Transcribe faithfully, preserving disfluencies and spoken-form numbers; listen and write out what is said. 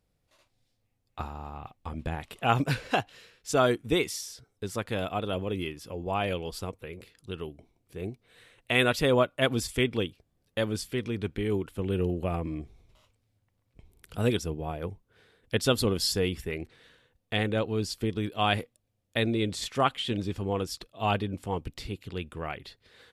Uh, I'm back. Um, so this is like a, I don't know what it is, a whale or something, little thing. And I tell you what, it was fiddly. It was fiddly to build for little, um, I think it's a whale. It's some sort of sea thing. And it was fiddly. I, and the instructions, if I'm honest, I didn't find particularly great.